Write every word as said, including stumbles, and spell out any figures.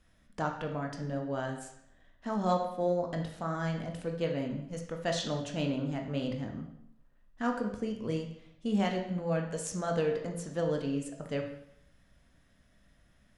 Doctor Martineau was. How helpful and fine and forgiving his professional training had made him. How completely he had ignored the smothered incivilities of their